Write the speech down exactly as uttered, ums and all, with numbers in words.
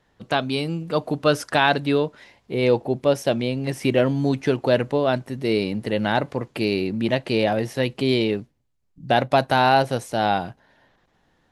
También ocupas cardio, eh, ocupas también estirar mucho el cuerpo antes de entrenar, porque mira que a veces hay que dar patadas hasta